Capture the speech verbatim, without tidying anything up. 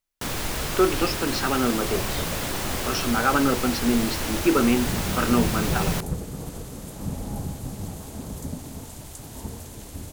Tots dos pensaven el mateix, però s'amagaven el pensament instintivament per no augmentar la por.